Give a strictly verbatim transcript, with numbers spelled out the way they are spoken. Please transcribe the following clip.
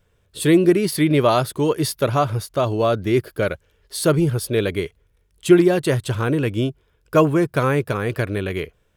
سرنگیری سرینیواس کو اس طرح ہنستا ہوا دیکھ کر سبھی ہنسنے لگے ، چڑیا چہچہانے لگیں ، کوے کائیں کائیں کرنے لگے ۔